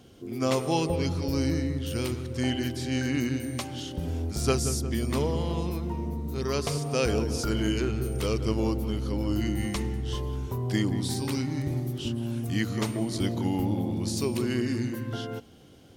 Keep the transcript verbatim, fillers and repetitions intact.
На водных лыжах ты летишь, за спиной растаял след от водных лыж. Ты услышь их музыку, слышь.